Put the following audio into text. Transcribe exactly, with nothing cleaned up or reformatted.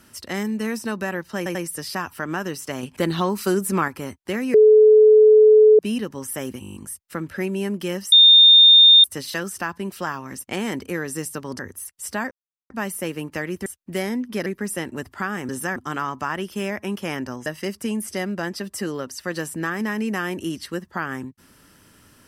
And there's no better place to shop for Mother's Day than Whole Foods Market. They're your beatable savings, from premium gifts to show-stopping flowers and irresistible desserts. Start by saving thirty-three percent, then get three percent with Prime dessert on all body care and candles. A fifteen-stem bunch of tulips for just nine ninety-nine each with Prime.